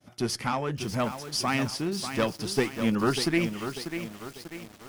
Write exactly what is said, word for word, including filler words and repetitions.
Baptist College of Health Sciences, Delta State University,